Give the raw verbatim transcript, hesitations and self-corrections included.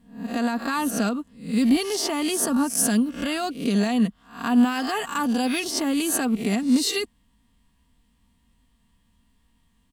कलाकार सब विभिन्न शैली सभक संग प्रयोग केलनि आ नागर आ द्रविड़ शैली सबके मिश्रित